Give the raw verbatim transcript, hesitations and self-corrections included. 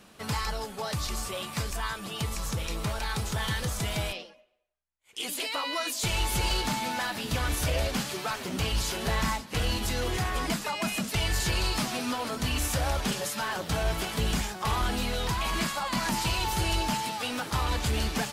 No matter what you say, cause I'm here to say what I'm trying to say is if I was Jay-Z, you'd be my Beyonce. We could rock the nation like they do. And if I was Da Vinci, you'd be Mona Lisa. Be a smile perfectly on you. And if I was James Dean, you could be my Audrey.